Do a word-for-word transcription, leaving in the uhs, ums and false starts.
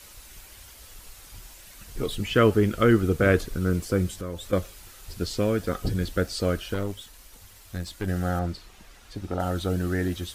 Got some shelving over the bed, and then same style stuff to the sides, acting as bedside shelves. And spinning around, typical Arizona really, just